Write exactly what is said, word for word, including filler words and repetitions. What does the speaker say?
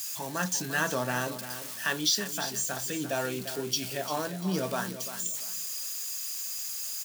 قامت ندارند، همیشه فلسفه‌ای برای توجیه آن می‌یابند.